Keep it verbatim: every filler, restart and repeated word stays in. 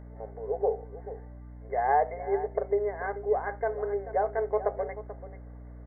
memburuku. Jadi sepertinya aku akan meninggalkan kota bonek